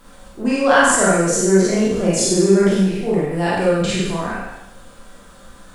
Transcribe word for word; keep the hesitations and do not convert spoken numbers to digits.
We will ask our host if there is any place where the river can be forded without going too far up.